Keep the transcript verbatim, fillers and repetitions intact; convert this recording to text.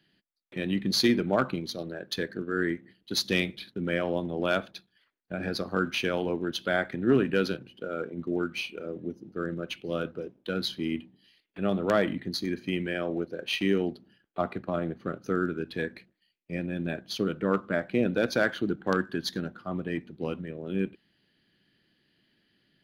And you can see the markings on that tick are very distinct. The male on the left uh, has a hard shell over its back and really doesn't uh, engorge uh, with very much blood, but does feed. And on the right, you can see the female with that shield occupying the front third of the tick. And then that sort of dark back end, that's actually the part that's going to accommodate the blood meal. And it